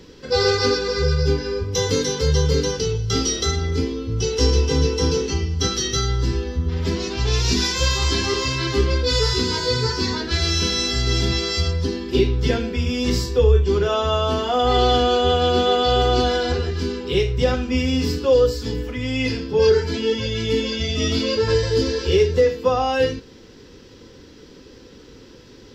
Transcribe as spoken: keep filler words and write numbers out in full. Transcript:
Que te han visto llorar, que te han visto sufrir por mí, que te falta